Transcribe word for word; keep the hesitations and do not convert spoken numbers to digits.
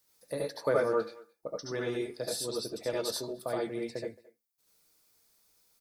it quivered, but really this was the telescope vibrating.